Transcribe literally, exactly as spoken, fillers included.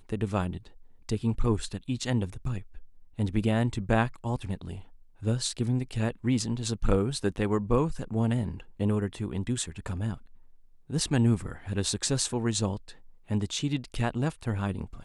They divided, taking post at each end of the pipe, and began to back alternately, thus giving the cat reason to suppose that they were both at one end in order to induce her to come out. This maneuver had a successful result, and the cheated cat left her hiding place.